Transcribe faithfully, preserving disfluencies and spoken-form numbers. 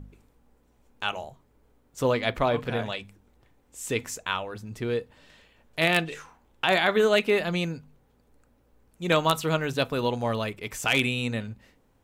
at all. So like I probably okay. put in like six hours into it, and I, I really like it. I mean, you know, Monster Hunter is definitely a little more like exciting, and